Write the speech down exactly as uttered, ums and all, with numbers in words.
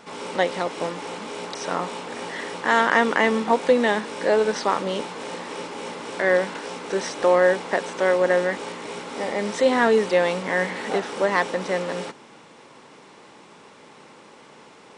like help them. So uh, I'm I'm hoping to go to the swap meet or the store, pet store, whatever, and, and see how he's doing or if what happened to him. And